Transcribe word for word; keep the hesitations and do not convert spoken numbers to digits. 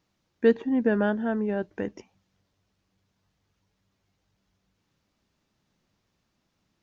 بتونی به من هم یاد بدی.